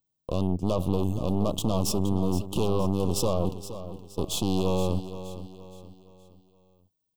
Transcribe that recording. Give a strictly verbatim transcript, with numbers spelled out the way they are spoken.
and lovely and much nicer than the Kira on the other side, that she uh,